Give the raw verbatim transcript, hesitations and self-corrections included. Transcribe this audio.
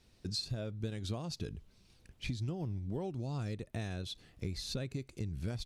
have been exhausted. She's known worldwide as a psychic investigator.